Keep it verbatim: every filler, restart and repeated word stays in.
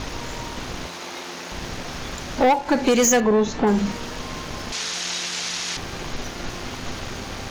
Окко перезагрузка.